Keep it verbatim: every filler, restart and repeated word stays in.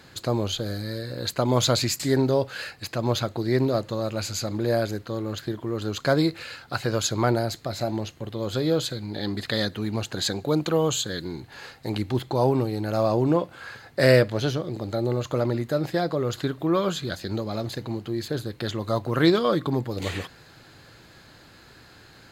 Estamos, eh, estamos asistiendo, estamos acudiendo a todas las asambleas de todos los círculos de Euskadi. Hace dos semanas pasamos por todos ellos. En, en Vizcaya tuvimos tres encuentros, en, en Guipúzcoa uno y en Araba uno. Eh, pues eso, encontrándonos con la militancia, con los círculos y haciendo balance, como tú dices, de qué es lo que ha ocurrido y cómo podemos mejorar.